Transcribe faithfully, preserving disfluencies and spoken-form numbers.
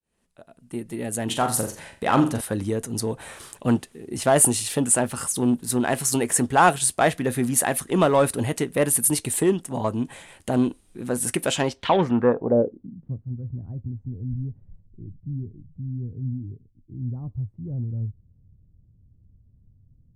der, der seinen Status als Beamter verliert und so. Und ich weiß nicht, ich finde es einfach so ein, so ein einfach so ein exemplarisches Beispiel dafür, wie es einfach immer läuft. Und hätte, wäre das jetzt nicht gefilmt worden, dann, es gibt wahrscheinlich Tausende oder von solchen Ereignissen irgendwie, die, die irgendwie im Jahr passieren oder